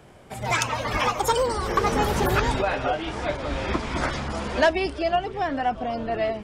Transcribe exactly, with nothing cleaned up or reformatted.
La Vicky non le puoi andare a prendere?